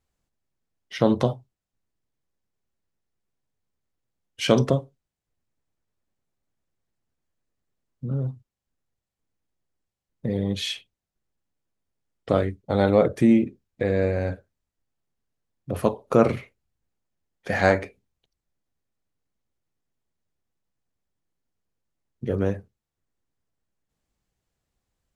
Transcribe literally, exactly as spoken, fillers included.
شنطة. شنطة. آه، ماشي. طيب أنا دلوقتي أه بفكر في حاجة. جماد.